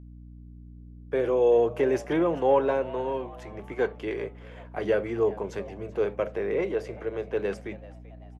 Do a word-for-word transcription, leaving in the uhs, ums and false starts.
Pero que le escriba un hola no significa que haya habido consentimiento de parte de ella, simplemente le ha escrito